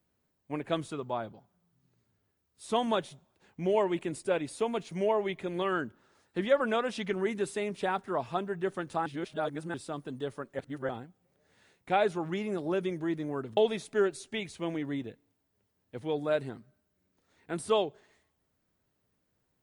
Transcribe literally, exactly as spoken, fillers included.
when it comes to the Bible. So much more we can study, so much more we can learn. Have you ever noticed you can read the same chapter a hundred different times? Jewish dogma is something different every time. Guys, we're reading the living, breathing Word of God. The Holy Spirit speaks when we read it, if we'll let Him. And so,